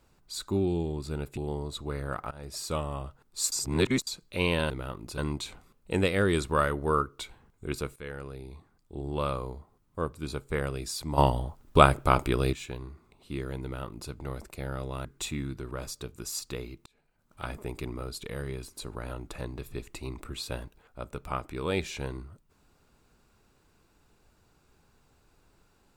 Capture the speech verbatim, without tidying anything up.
schools and fields where I saw snakes and mountains. And in the areas where I worked, there's a fairly low, or there's a fairly small black population here in the mountains of North Carolina to the rest of the state. I think in most areas it's around ten to fifteen percent of the population.